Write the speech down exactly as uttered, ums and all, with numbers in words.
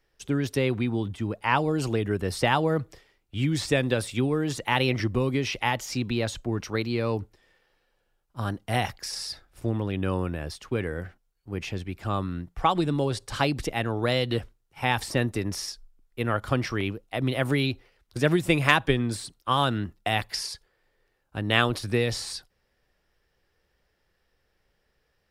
Thursday, we will do ours later this hour. You send us yours at Andrew Bogish, at C B S Sports Radio on X, formerly known as Twitter, which has become probably the most typed and read half sentence in our country. I mean, every because everything happens on X. Announce this.